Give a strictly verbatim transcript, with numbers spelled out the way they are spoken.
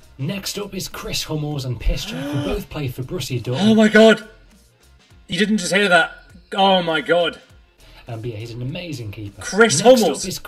Next up is Chris Hummels and Piszczek, who both play for Borussia Dortmund. Oh my god! You didn't just hear that. Oh my god. Um, but yeah, he's an amazing keeper. Chris Next Hummels. Up is